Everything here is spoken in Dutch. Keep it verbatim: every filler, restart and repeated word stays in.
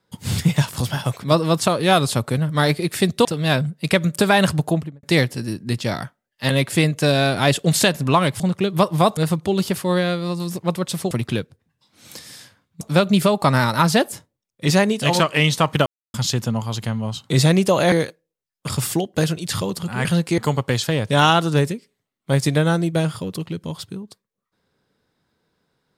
Ja, volgens mij ook. Wat, wat zou, ja, dat zou kunnen. Maar ik, ik vind toch... Ja, ik heb hem te weinig becomplimenteerd dit, dit jaar. En ik vind... Uh, hij is ontzettend belangrijk voor de club. Wat? wat even een polletje voor... Uh, wat, wat, wat wordt ze vol voor die club? Welk niveau kan hij aan? A Z? Is hij niet ik al... zou één stapje daar gaan zitten nog als ik hem was. Is hij niet al erg geflopt bij zo'n iets grotere club? Ergens een keer komt bij P S V uit. Ja, dat weet ik. Maar heeft hij daarna niet bij een grotere club al gespeeld?